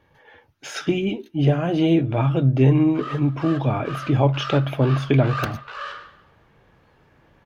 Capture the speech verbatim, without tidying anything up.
Sri Jayewardenepura ist die Hauptstadt von Sri Lanka.